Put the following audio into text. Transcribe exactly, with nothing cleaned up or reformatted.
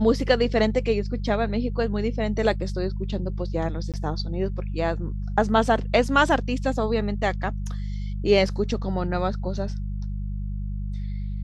música diferente que yo escuchaba en México es muy diferente a la que estoy escuchando pues ya en los Estados Unidos, porque ya es, es, más, es más artistas obviamente acá y escucho como nuevas cosas.